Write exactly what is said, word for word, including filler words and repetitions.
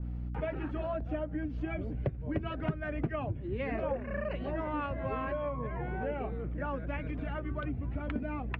Vegas all championships, we not gonna let it go. Yeah, you know, you know how, God. Yeah. Yo, thank you to everybody for coming out.